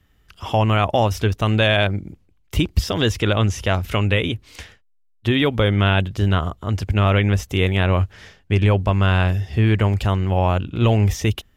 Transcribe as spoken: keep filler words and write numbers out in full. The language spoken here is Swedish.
ha några avslutande tips som vi skulle önska från dig. Du jobbar ju med dina entreprenörer och investeringar och vill jobba med hur de kan vara långsiktiga